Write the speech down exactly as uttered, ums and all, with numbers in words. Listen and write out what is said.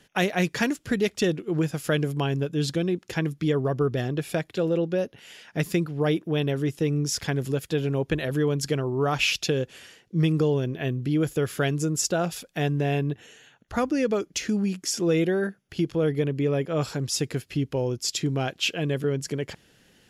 I, I kind of predicted with a friend of mine that there's going to kind of be a rubber band effect a little bit. I think right when everything's kind of lifted and open, everyone's going to rush to mingle and, and be with their friends and stuff. And then probably about two weeks later, people are going to be like, oh, I'm sick of people. It's too much. And everyone's going to